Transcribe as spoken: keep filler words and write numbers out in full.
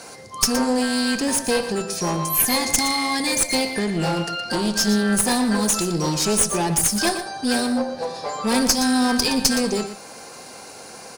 Two little speckled frogs sat on a speckled log, eating some most delicious grubs. Yum, yum. One jumped into the